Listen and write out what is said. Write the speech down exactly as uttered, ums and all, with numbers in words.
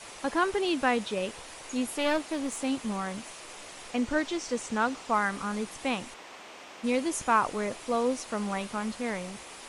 Accompanied by Jake, he sailed for the Saint Lawrence and purchased a snug farm on its bank, near the spot where it flows from Lake Ontario.